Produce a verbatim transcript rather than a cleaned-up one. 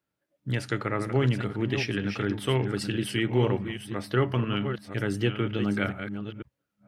Несколько разбойников вытащили на крыльцо Василису Егоровну, растрепанную и раздетую до нога.